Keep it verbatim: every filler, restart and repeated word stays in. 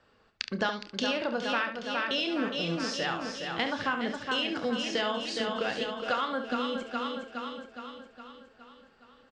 dan keren we vaak in onszelf. En dan gaan we het in onszelf zoeken. Ik kan het niet.